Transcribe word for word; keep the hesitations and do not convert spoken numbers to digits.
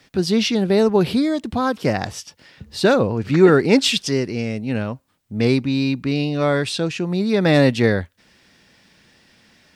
position available here at the podcast. So if you are interested in, you know, maybe being our social media manager,